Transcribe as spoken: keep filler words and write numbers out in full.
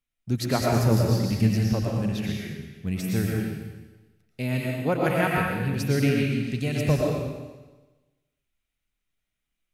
Luke's gospel tells us he begins his public ministry when he's thirty. And what, what happened when he was thirty and he began his public